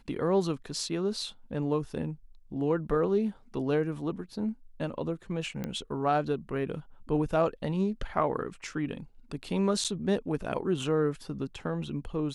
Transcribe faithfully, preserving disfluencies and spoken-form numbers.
the Earls of Cassilis and Lothian, Lord Burleigh, the Laird of Liberton, and other commissioners arrived at Breda, but without any power of treating. The king must submit without reserve to the terms imposed